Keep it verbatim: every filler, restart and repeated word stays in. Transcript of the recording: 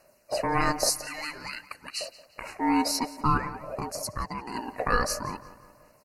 So around Steely Lake, which for a suffering and its other name Crassley.